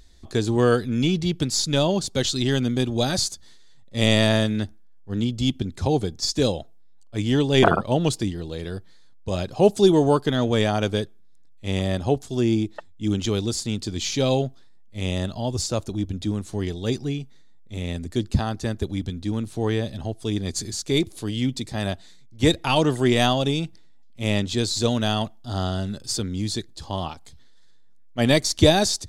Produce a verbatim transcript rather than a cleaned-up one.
because we're knee-deep in snow, especially here in the Midwest, and we're knee-deep in COVID still a year later, almost a year later. But hopefully we're working our way out of it, and hopefully you enjoy listening to the show and all the stuff that we've been doing for you lately and the good content that we've been doing for you, and hopefully it's an escape for you to kind of get out of reality and just zone out on some music talk. My next guest